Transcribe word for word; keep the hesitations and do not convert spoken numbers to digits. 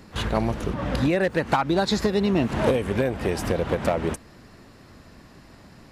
Și cam atât. E repetabil acest eveniment? Evident că este repetabil.